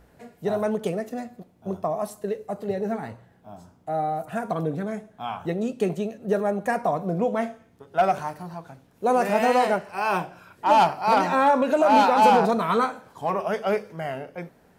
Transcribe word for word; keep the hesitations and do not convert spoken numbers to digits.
เยอรมันมึงเก่งนักใช่ไหมมึงต่อออสเตรเลียออสเตรเลียนี่เท่าไหร่ห้าต่อหนึ่งใช่ไหมอย่างนี้เก่งจริงเยอรมันกล้าต่อหนึ่งลูกไหมแล้วราคาเท่าเท่ากันแล้วราคาเท่าเท่ากันอ่าอ่ามันก็เริ่มมีความสนุกสนานละขอเอ้ยเอ้ยแหม